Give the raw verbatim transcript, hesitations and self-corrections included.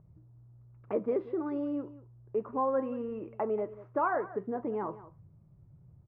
Additionally, equality, I mean, it starts, if nothing else,